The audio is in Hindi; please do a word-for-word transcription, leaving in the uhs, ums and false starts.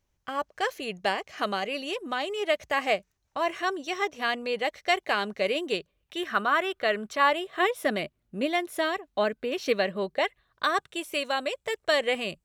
आपका फीडबैक हमारे लिए मायने रखता है और हम यह ध्यान में रखकर काम करेंगे कि हमारे कर्मचारी हर समय मिलनसार और पेशेवर होकर आपकी सेवा में तत्पर रहें।